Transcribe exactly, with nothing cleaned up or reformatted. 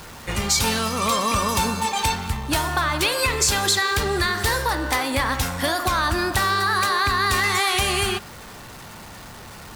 绣，要把鸳鸯绣上那合欢带呀，合欢带。